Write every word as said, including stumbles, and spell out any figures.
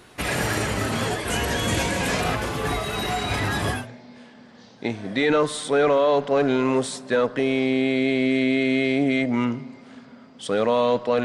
اهدنا الصراط المستقيم صراط